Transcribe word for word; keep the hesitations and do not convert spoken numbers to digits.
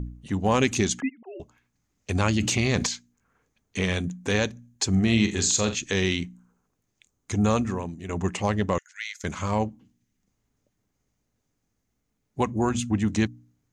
You want to kiss people, and now you can't. And that, to me, is such a conundrum. You know, we're talking about grief and how, what words would you give